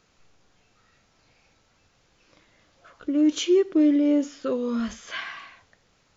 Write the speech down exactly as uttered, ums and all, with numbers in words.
включи пылесос